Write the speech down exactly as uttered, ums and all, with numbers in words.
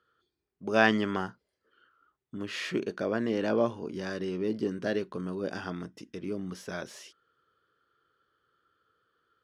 Bwanyima mushushu ekaba nerabaho yareeba egyo ntare ekomirwe aha muti eri omu busaasi.